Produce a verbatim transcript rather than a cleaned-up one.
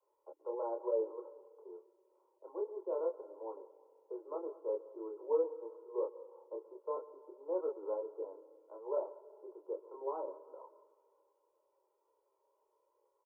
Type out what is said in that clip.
That's the lad Ray listened to. And when he got up in the morning, his mother said she was worse than she looked, and she thought she should never be right again unless she could get some lion's milk.